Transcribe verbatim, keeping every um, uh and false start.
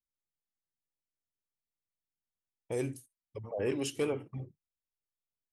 حلو. طب ما ايه المشكلة؟